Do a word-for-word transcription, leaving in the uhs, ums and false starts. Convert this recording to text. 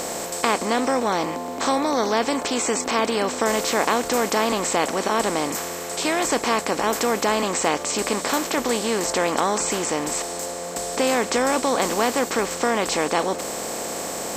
At number one, Homel eleven pieces patio furniture outdoor dining set with ottoman. Here is a pack of outdoor dining sets you can comfortably use during all seasons. They are durable and weatherproof furniture that will